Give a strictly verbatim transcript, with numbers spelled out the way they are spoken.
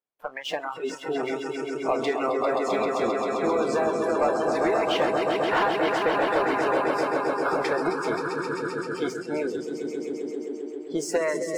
Information of object of the reaction had the experimental results contradicting his theory. He said